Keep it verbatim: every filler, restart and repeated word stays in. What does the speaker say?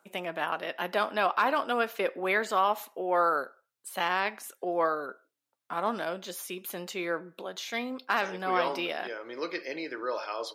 anything about it. I don't know. I don't know if it wears off or sags or, I don't know, just seeps into your bloodstream. I have no idea. All, yeah, I mean, look at any of the Real Housewives.